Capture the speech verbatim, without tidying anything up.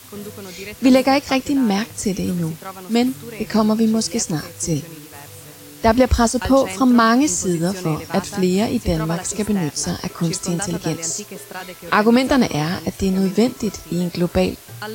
Vi lægger ikke rigtig mærke til det endnu, men det kommer vi måske snart til. Der bliver presset på fra mange sider for, at flere i Danmark skal benytte sig af kunstig intelligens. Argumenterne er, at det er nødvendigt i en global